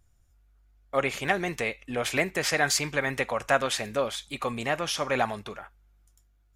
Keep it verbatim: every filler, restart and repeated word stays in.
Originalmente, los lentes eran simplemente cortados en dos y combinados sobre la montura.